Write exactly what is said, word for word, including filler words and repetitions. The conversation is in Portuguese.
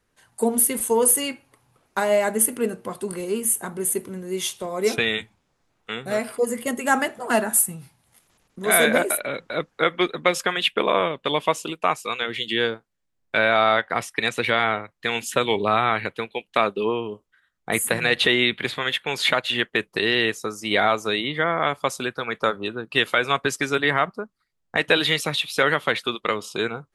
como se fosse é, a disciplina de português, a disciplina de história, Sim. Uhum. é coisa que antigamente não era assim. Você É, bem. é, é- é- é basicamente pela, pela facilitação, né? Hoje em dia, é, a- as crianças já têm um celular, já têm um computador, a Sim, internet aí, principalmente com os chats G P T, essas I As aí, já facilita muito a vida, que faz uma pesquisa ali rápida, a inteligência artificial já faz tudo pra você, né?